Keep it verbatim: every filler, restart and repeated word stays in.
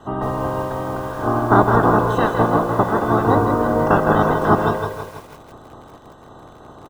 আবার হচ্ছে এখন খবর পড়বো, তারপর আমি থামবো।